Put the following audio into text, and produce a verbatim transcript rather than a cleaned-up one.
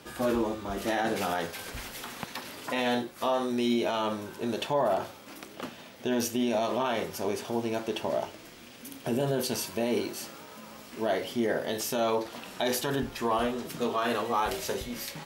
A photo of my dad and I. And on the um, in the Torah, there's the uh, lion, so he's holding up the Torah. And then there's this vase right here. And so I started drawing the lion a lot. And so he's